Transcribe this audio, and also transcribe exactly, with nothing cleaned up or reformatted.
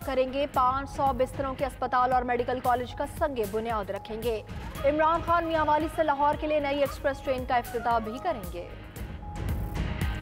करेंगे। पाँच सौ बिस्तरों के अस्पताल और मेडिकल कॉलेज का संगे बुनियाद रखेंगे। इमरान खान मियांवाली से लाहौर के लिए नई एक्सप्रेस ट्रेन का इफ्तिताह भी करेंगे।